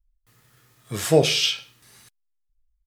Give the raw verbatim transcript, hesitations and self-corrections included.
Vos